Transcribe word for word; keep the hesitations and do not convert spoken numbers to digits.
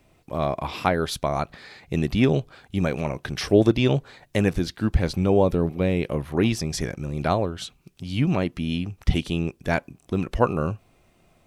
uh, a higher spot in the deal. You might want to control the deal. And if this group has no other way of raising, say, that million dollars, you might be taking that limited partner